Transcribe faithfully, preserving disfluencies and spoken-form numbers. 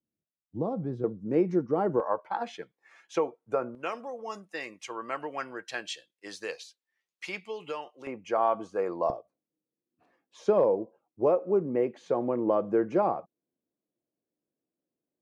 Love is a major driver, our passion. So the number one thing to remember when retention is this: people don't leave jobs they love. So what would make someone love their job?